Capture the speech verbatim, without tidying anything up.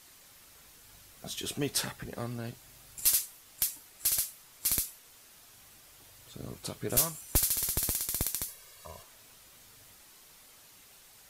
That's just me tapping it on there. So I'll tap it on. Oh.